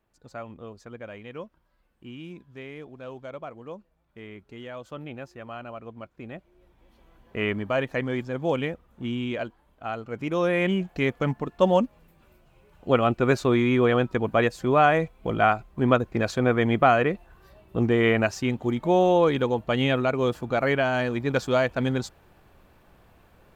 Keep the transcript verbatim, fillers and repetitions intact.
o sea, un oficial de Carabineros, y de una educadora párvulo, eh, que ella son niñas, se llama Ana Margot Martínez. Eh, mi padre es Jaime Viterbole, y al, al retiro de él, que fue en Puerto Montt, bueno, antes de eso viví obviamente por varias ciudades, por las mismas destinaciones de mi padre, donde nací en Curicó y lo acompañé a lo largo de su carrera en distintas ciudades también del sur.